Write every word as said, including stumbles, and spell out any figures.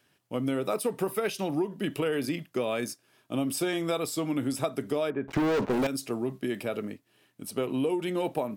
I'm there. That's what professional rugby players eat, guys. And I'm saying that as someone who's had the guided tour of the Leinster Rugby Academy. It's about loading up on